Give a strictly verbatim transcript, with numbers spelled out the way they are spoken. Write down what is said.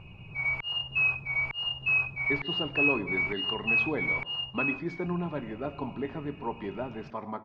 Estos alcaloides del cornezuelo manifiestan una variedad compleja de propiedades farmacológicas.